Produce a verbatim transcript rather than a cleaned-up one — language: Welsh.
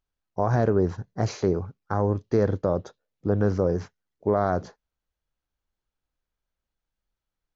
Oherwydd elliw awdurdod blynyddoedd gwlad.